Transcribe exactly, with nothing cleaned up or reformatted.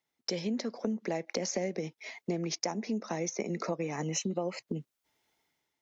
Der Hintergrund bleibt derselbe, nämlich Dumpingpreise in koreanischen Werften.